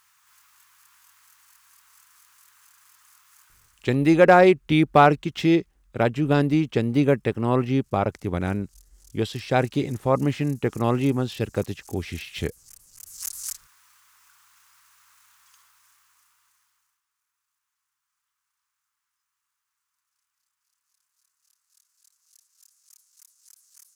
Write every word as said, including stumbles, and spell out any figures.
چندی گڑھ I T پارکہِ چھِ راجیو گاندھی چندی گڑھ ٹیکنالوجی پارک تہِ وَنان یوٚس شہرکہِ انفارمیشن ٹیکنالوجی منٛز شرکتٕچ کوٗشش چھِ۔